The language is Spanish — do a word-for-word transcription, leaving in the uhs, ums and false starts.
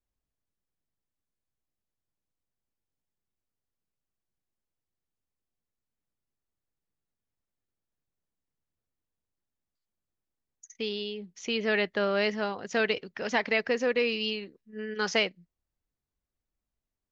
Sí, sí, sobre todo eso, sobre, o sea, creo que sobrevivir, no sé,